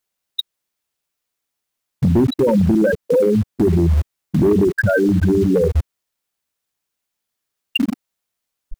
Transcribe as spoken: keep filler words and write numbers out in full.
Dis one be like orange cable wey dey carry green leg.